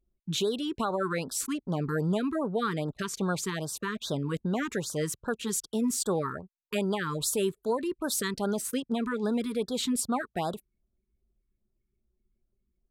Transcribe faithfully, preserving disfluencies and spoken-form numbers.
J D Power ranks Sleep Number number one in customer satisfaction with mattresses purchased in-store. And now, save forty percent on the Sleep Number limited edition smart bed